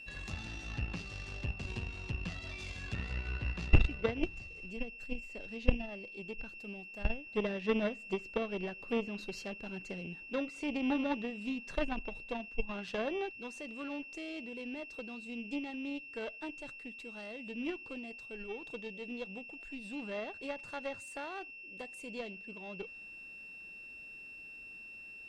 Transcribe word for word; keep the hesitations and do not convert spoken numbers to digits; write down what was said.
Brigitte Bell, directrice régionale et départementale de la jeunesse, des sports et de la cohésion sociale par intérim. Donc c'est des moments de vie très importants pour un jeune, dans cette volonté de les mettre dans une dynamique interculturelle, de mieux connaître l'autre, de devenir beaucoup plus ouverts et à travers ça d'accéder à une plus grande